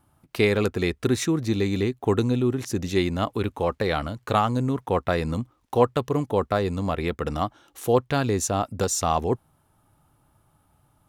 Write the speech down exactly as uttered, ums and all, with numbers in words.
കേരളത്തിലെ തൃശ്ശൂർ ജില്ലയിലെ കൊടുങ്ങല്ലൂരിൽ സ്ഥിതിചെയ്യുന്ന ഒരു കോട്ടയാണ് ക്രാങ്ങന്നൂർ കോട്ട എന്നും കോട്ടപ്പുറം കോട്ട എന്നും അറിയപ്പെടുന്ന ഫോർട്ടാലേസാ ദ സാവോഡ്.